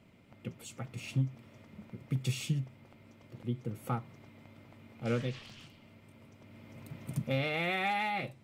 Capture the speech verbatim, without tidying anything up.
The spider sheep, the picture sheep, the little fat. I don't think. Hey!